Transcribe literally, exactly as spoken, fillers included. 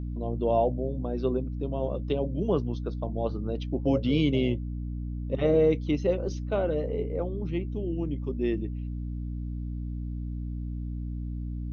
o nome do álbum, mas eu lembro que tem, uma, tem algumas músicas famosas, né? Tipo Houdini. É que esse, esse cara é, é um jeito único dele.